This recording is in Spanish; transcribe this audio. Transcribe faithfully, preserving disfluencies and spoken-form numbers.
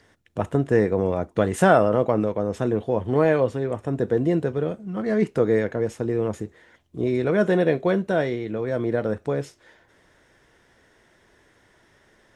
bastante como actualizado, ¿no? Cuando, cuando salen juegos nuevos, soy bastante pendiente, pero no había visto que, que había salido uno así. Y lo voy a tener en cuenta y lo voy a mirar después.